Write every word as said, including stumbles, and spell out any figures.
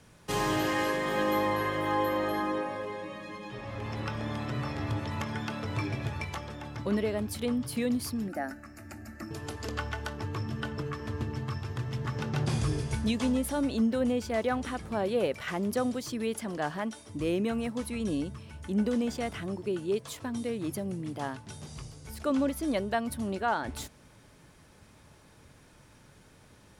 오늘의 간추린 주요 뉴스입니다. 뉴기니 섬 인도네시아령 파푸아에 반정부 시위에 참가한 네 명의 호주인이 인도네시아 당국에 의해 추방될 예정입니다. 스콧 모리슨 연방 총리가 추...